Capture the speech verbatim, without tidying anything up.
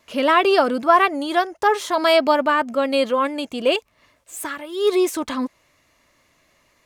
खेलाडीहरूद्वारा निरन्तर समय बर्बाद गर्ने रणनीतिले साह्रै रिस उठाउँछ।